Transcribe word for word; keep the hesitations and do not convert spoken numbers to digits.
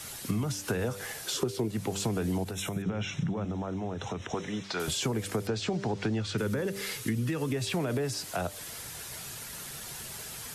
Munster. soixante-dix pour cent de l'alimentation des vaches doit normalement être produite sur l'exploitation pour obtenir ce label. Une dérogation la baisse à